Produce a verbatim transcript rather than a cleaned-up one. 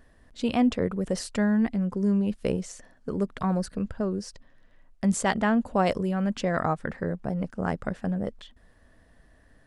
She entered with a stern and gloomy face that looked almost composed, and sat down quietly on the chair offered her by Nikolai Parfenovitch.